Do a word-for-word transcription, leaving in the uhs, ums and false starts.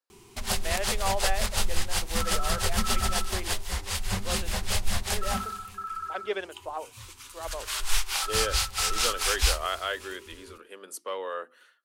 managing all that and getting them to where they are actually actually wasn't it happened. I'm giving him his flowers. Bravo. Yeah, yeah, he's done a great job. I, I agree with you. He's him and Spo are